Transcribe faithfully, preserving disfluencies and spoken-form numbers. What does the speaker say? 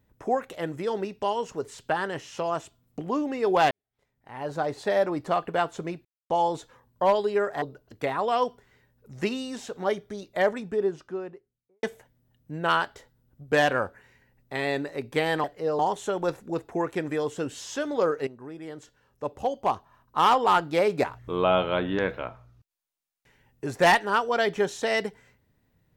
Pork and veal meatballs with Spanish sauce blew me away. As I said, we talked about some meatballs earlier at Gallo. These might be every bit as good, if not better. And again, also with, with pork and veal, so similar ingredients, the polpa a la gallega. La gallega. Is that not what I just said?